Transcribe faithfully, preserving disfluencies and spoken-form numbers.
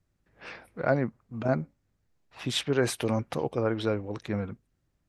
Yani ben hiçbir restoranda o kadar güzel bir balık yemedim.